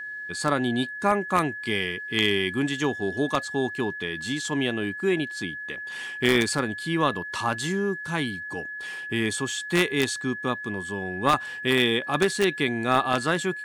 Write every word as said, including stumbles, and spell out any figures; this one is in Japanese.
さらに日韓関係、えー、軍事情報包括法協定 ジーソミア の行方について、えー、さらにキーワード多重介護、えー、そして、えー、スクープアップのゾーンは、えー、安倍政権が在職